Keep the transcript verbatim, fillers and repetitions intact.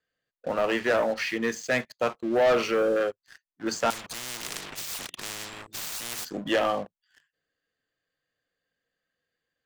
On arrivait à enchaîner cinq tatouages euh, le samedi, ou bien